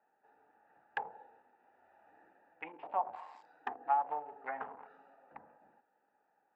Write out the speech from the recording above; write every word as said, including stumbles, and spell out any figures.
Benchtops, marble, granite.